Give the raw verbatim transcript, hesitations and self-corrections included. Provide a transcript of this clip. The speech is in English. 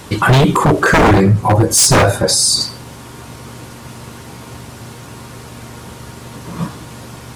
the unequal cooling of its surface.